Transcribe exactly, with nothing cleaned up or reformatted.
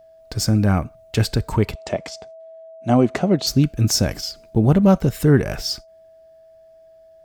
to send out just a quick text. Now we've covered sleep and sex, but what about the third S?